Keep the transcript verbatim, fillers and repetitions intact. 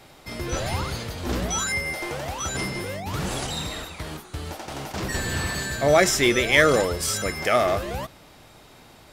Oh, I see. The arrows. Like, duh.